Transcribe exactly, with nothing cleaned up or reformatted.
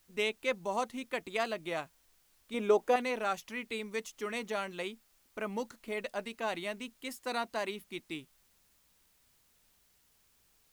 ਦੇਖ ਕੇ ਬਹੁਤ ਹੀ ਘਟੀਆ ਲੱਗਿਆ ਕਿ ਲੋਕਾਂ ਨੇ ਰਾਸ਼ਟਰੀ ਟੀਮ ਵਿੱਚ ਚੁਣੇ ਜਾਣ ਲਈ ਪ੍ਰਮੁੱਖ ਖੇਡ ਅਧਿਕਾਰੀਆਂ ਦੀ ਕਿਸ ਤਰ੍ਹਾਂ ਤਾਰੀਫ਼ ਕੀਤੀ।